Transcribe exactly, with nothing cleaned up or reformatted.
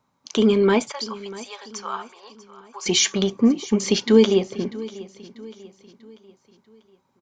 Gingen Meisteroffiziere zur Armee, wo sie spielten und sich duellierten.